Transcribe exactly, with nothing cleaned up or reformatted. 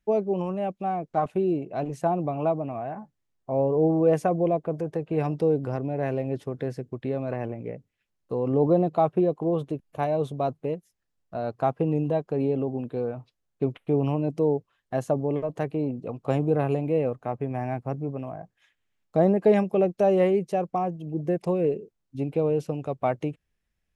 हुआ कि उन्होंने अपना काफी आलीशान बंगला बनवाया। और वो ऐसा बोला करते थे कि हम तो एक घर में रह लेंगे, छोटे से कुटिया में रह लेंगे। तो लोगों ने काफी आक्रोश दिखाया उस बात पे, अ, काफी निंदा करी है लोग उनके, क्योंकि उन्होंने तो ऐसा बोला था कि हम कहीं भी रह लेंगे, और काफी महंगा घर भी बनवाया। कहीं ना कहीं हमको लगता है यही चार पांच मुद्दे थे जिनके वजह से उनका पार्टी